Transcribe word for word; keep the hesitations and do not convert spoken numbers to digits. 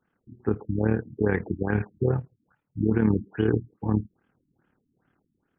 Der Teil der Gleise wurde mit Filz und